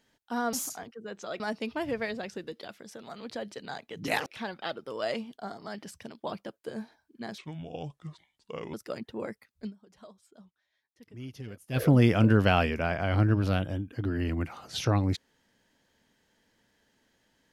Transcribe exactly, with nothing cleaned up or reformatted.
Um, because that's like I think my favorite is actually the Jefferson one, which I did not get to yeah. kind of out of the way. Um, I just kind of walked up the National Mall because I was going to work in the hotel. So took a me too. It's definitely undervalued. I, I one hundred percent agree and would strongly.